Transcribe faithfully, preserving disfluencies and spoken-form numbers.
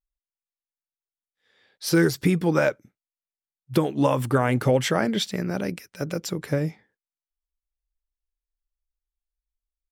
So there's people that don't love grind culture. I understand that. I get that. That's okay.